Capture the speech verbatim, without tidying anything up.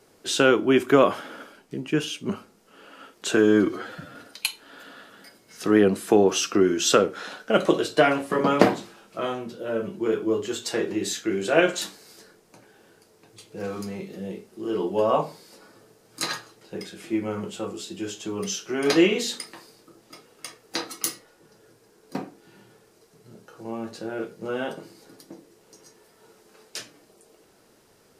So we've got adjustment two, three and four screws. So I'm going to put this down for a moment, and um, we'll, we'll just take these screws out. Just bear with me a little while. Takes a few moments obviously just to unscrew these. Not quite out there.